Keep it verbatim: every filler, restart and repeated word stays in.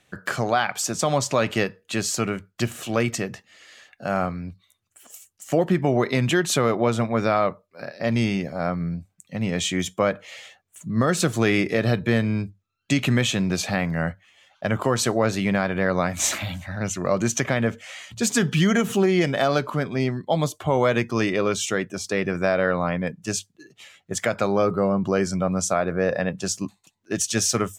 collapsed. It's almost like it just sort of deflated. Um, four people were injured, so it wasn't without any um, any issues. But mercifully, it had been decommissioned, this hangar. And of course, it was a United Airlines hangar as well, just to kind of, just to beautifully and eloquently, almost poetically illustrate the state of that airline. It just, it's got the logo emblazoned on the side of it, and it just, it's just sort of